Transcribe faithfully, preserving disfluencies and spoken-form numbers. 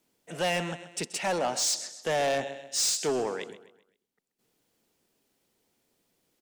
them to tell us their story.